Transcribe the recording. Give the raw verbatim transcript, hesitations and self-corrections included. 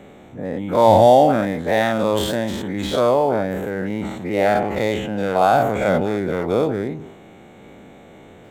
They go home and examine those things we sow, and if there needs to be application in their life, which I believe there will be.